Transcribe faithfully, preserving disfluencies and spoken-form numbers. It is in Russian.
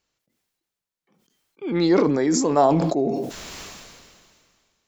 Мир наизнанку.